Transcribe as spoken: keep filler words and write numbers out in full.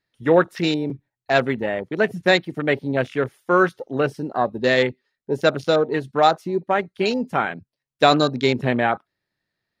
your team every day. We'd like to thank you for making us your first listen of the day. This episode is brought to you by Game Time. Download the Game Time app